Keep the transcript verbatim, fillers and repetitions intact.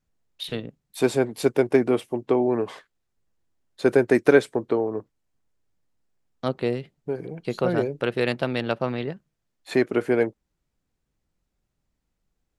Sí. sesenta setenta y dos punto uno. Setenta y tres punto uno. Ok. Eh, ¿Qué Está cosa? bien. ¿Prefieren también la familia? Sí, prefieren